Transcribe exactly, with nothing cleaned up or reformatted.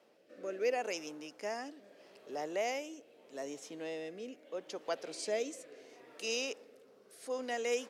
Volver a reivindicar la ley, la diecinueve mil ochocientos cuarenta y seis, que fue una ley